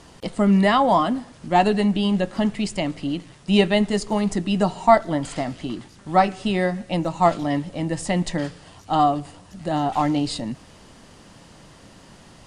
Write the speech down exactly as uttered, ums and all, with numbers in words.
From now on, rather than being the country stampede, the event is going to be the Heartland Stampede, right here in the heartland, in the center of the, our nation.